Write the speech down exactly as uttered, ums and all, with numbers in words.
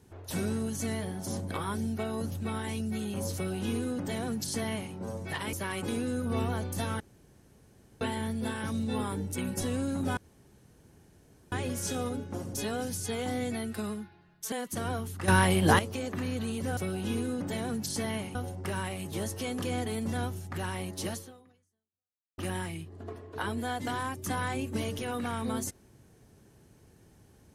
Bruises on both my knees for you, don't say, as I do what I when I'm wanting to. My, my soul so sad and cold. So tough guy, like it really tough for you, don't say. Tough guy, just can't get enough guy, just always a guy. I'm not that type, make your mama